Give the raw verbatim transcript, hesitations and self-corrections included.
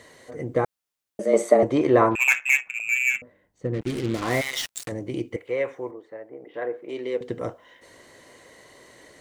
انت زي الصناديق اللي عند صناديق المعاش وصناديق التكافل وصناديق مش عارف ايه اللي هي بتبقى